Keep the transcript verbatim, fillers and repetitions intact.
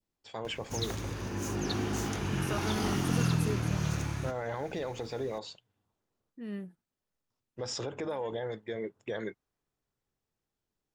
دفاع مش مفهوم. بصراحة مسلسل خطير بصراحة. آه يعني ممكن يبقى مسلسلين اصلا. امم. بس غير كده هو جامد جامد جامد.